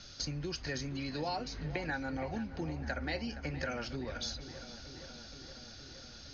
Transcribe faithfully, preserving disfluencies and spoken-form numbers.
Les indústries individuals venen en algun punt intermedi entre les dues.